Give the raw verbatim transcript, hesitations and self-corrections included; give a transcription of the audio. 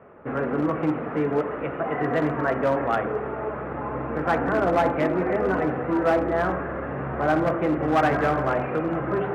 I've been looking to see what, if, if there's anything I don't like. Because I kind of like everything that I see right now, but I'm looking for what I don't like. So when you push